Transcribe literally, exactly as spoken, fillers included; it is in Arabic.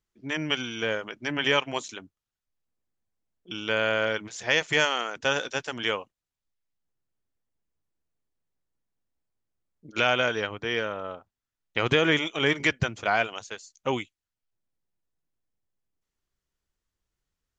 اتنين مل... اتنين مليار مسلم. ال- المسيحية فيها تلاتة مليار. لا لا، اليهودية، اليهودية قليلين قليلين جدا في العالم اساسا قوي.